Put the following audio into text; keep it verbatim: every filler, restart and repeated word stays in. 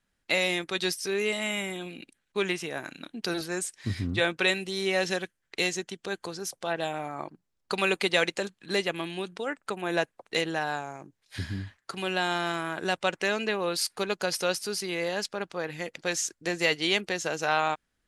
Eh, pues yo estudié publicidad, ¿no? Entonces Ujú. yo aprendí a hacer ese tipo de cosas para, como lo que ya ahorita le llaman mood board, como la, eh, la, Ujú. como la, la parte donde vos colocas todas tus ideas para poder, ge- pues desde allí empezás a